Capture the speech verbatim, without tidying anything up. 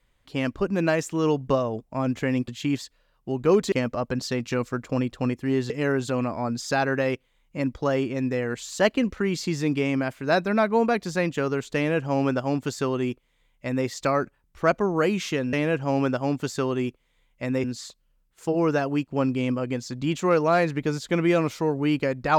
camp, putting a nice little bow on training. The Chiefs will go to camp up in Saint Joe for twenty twenty-three as Arizona on Saturday and play in their second preseason game. After that, they're not going back to Saint Joe. They're staying at home in the home facility, and they start preparation staying at home in the home facility, and they for that week one game against the Detroit Lions because it's going to be on a short week. I doubt